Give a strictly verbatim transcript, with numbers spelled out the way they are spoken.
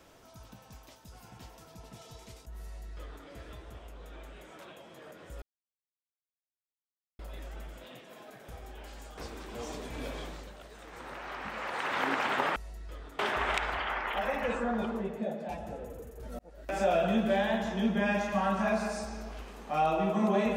It's a new badge, new badge contests. Uh, we went away